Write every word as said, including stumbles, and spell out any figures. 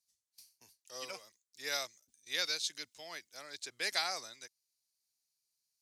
Oh, you know? uh, yeah, yeah, that's a good point. I don't, it's a big island.